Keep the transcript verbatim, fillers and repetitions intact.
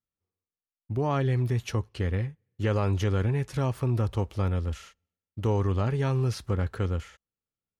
Bu alemde çok kere yalancıların etrafında toplanılır. Doğrular yalnız bırakılır.